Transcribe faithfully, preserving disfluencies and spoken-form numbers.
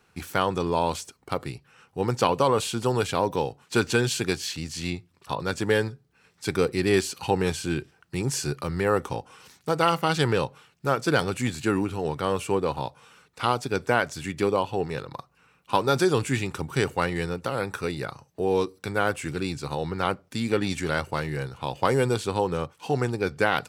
We found the lost puppy. 我们找到了失踪的小狗，这真是个奇迹。好，那这边这个 it is 后面是名词 a miracle。那大家发现没有？那这两个句子就如同我刚刚说的哈，它这个 that 子句丢到后面了嘛。好，那这种句型可不可以还原呢？当然可以啊。我跟大家举个例子哈，我们拿第一个例句来还原。好，还原的时候呢，后面那个 that